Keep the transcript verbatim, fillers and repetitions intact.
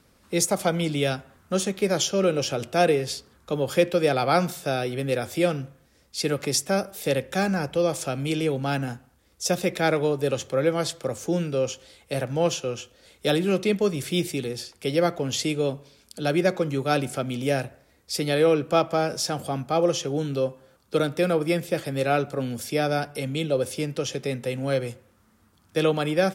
Esta familia no se queda solo en los altares como objeto de alabanza y veneración, sino que está cercana a toda familia humana, se hace cargo de los problemas profundos, hermosos y al mismo tiempo difíciles que lleva consigo la vida conyugal y familiar, señaló el Papa San Juan Pablo segundo durante una audiencia general pronunciada en mil novecientos setenta y nueve. De la humanidad